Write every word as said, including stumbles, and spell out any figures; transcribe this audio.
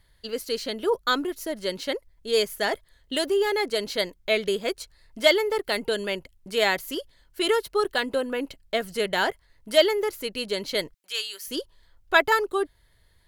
railway స్టేషన్లు Amritsar junction ASR, Ludhiana junction ఎల్డీహెచ్, Jalandhar cantonment JRC, Firozpur cantonment FZR, Jalandhar city junction జేయూసీ, Pathankot